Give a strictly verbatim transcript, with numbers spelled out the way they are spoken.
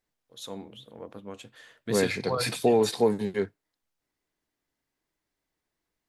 Sans- on va pas se mentir. Mais Ouais, c'est je suis trop d'accord. C'est trop, c'est trop vieux.